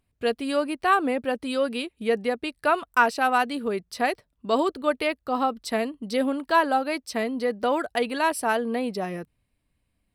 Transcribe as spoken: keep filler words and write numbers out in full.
प्रतियोगितामे प्रतियोगी यद्यपि कम आशावादी होयत छथि, बहुत गोटेक कहब छनि जे हुनका लगैत छनि जे दौड़ अगिला साल नहि जायत।